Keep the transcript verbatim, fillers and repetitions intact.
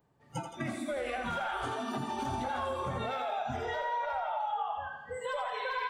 This way, hands up.